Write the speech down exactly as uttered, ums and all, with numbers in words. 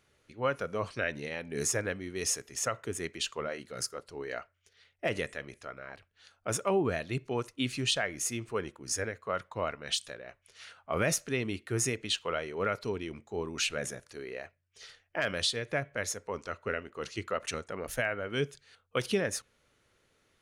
Volt a Dohnányi Ernő zeneművészeti szakközépiskola igazgatója. Egyetemi tanár. Az Auer Lipót ifjúsági szimfonikus zenekar karmestere. A veszprémi középiskolai oratórium kórus vezetője. Elmesélte, persze pont akkor, amikor kikapcsoltam a felvevőt, hogy kilenc